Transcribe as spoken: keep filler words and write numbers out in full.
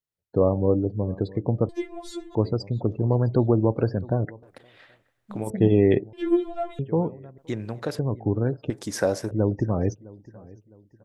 todos los momentos que compartimos, cosas que en cualquier momento vuelvo a presentar. Como que digo, y nunca se me ocurre que quizás es la última vez.